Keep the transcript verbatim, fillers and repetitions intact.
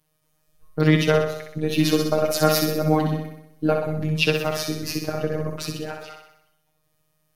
Richard, deciso a sbarazzarsi della moglie, la convince a farsi visitare da uno psichiatra.